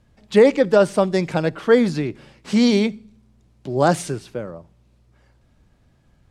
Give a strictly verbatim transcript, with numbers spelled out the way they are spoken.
Jacob does something kind of crazy. He blesses Pharaoh.